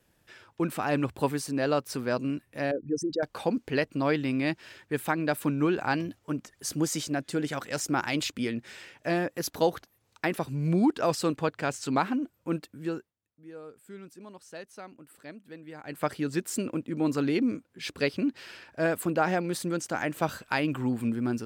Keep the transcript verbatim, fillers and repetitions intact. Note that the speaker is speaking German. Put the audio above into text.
Und vor allem noch professioneller zu werden. Äh, wir sind ja komplett Neulinge. Wir fangen da von null an und es muss sich natürlich auch erstmal einspielen. Äh, es braucht einfach Mut, auch so einen Podcast zu machen und wir Wir fühlen uns immer noch seltsam und fremd, wenn wir einfach hier sitzen und über unser Leben sprechen. Äh, von daher müssen wir uns da einfach eingrooven, wie man so